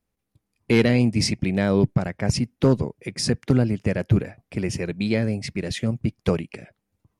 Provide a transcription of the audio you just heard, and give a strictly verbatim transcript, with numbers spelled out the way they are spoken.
Era indisciplinado para casi todo excepto la literatura, que le servía de inspiración pictórica.